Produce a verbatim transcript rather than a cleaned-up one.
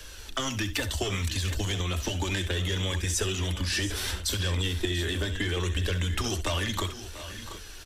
Un des quatre hommes qui se trouvaient dans la fourgonnette a également été sérieusement touché. Ce dernier a été évacué vers l'hôpital de Tours par hélicoptère.